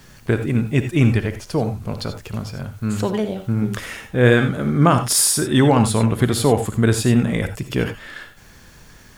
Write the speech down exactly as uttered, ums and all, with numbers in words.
Det är ett, in, ett indirekt tvång på något sätt kan man säga. Mm. Så blir det. Mm. Eh, Mats Johansson, filosof och medicinetiker.